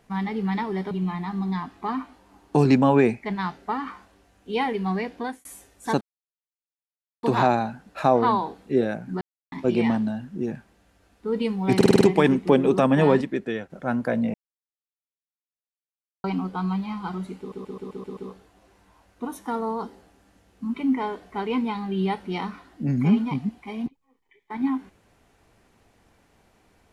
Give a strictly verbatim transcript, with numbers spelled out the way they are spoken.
Mana di mana udah tahu di mana, mengapa. Oh, lima W. Kenapa? Iya, lima W plus satu, satu H. How. How. Iya. Bagaimana? Iya. Itu dimulai. Itu, itu poin-poin utamanya kan. Wajib itu ya, rangkanya. Poin utamanya harus itu. Terus kalau mungkin ka kalian yang lihat ya, mm-hmm. kayaknya kayaknya ceritanya